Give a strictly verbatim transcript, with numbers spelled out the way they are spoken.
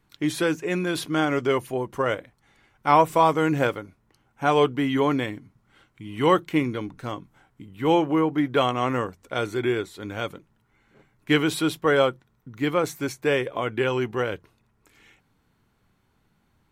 He says, in this manner, therefore, pray. Our Father in heaven, hallowed be your name. Your kingdom come. Your will be done on earth as it is in heaven. Give us this prayer, give us this day our daily bread.